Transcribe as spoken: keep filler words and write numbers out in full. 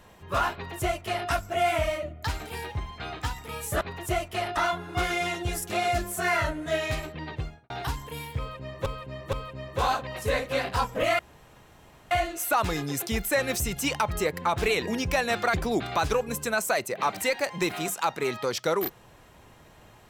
Take it апрель, take it, а мы низкие цены. В аптеке апрель. Самые низкие цены в сети аптек «Апрель». Уникальная про клуб. Подробности на сайте аптека дефис апрель точка ру.